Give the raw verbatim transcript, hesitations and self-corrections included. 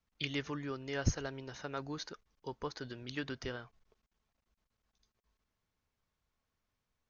Il évolue au Nea Salamina Famagusta au poste de milieu de terrain.